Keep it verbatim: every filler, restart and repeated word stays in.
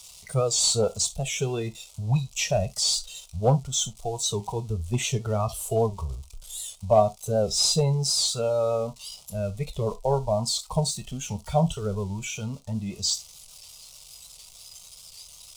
because uh, especially we Czechs want to support so-called the Visegrad four group. But uh, since uh, uh, Viktor Orban's constitutional counter-revolution and the